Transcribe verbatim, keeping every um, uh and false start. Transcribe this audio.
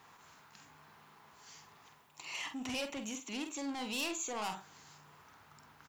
да это действительно весело